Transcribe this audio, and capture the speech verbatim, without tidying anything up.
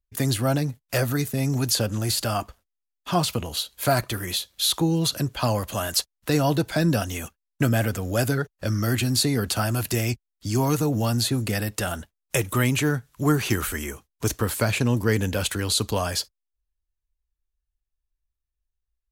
things running, everything would suddenly stop. Hospitals, factories, schools, and power plants, they all depend on you. No matter the weather, emergency, or time of day, you're the ones who get it done. At Grainger, we're here for you with professional-grade industrial supplies.